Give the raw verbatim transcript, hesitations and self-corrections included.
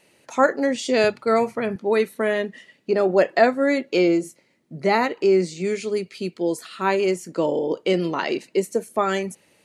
partnership, girlfriend, boyfriend, you know, whatever it is, that is usually people's highest goal in life, is to find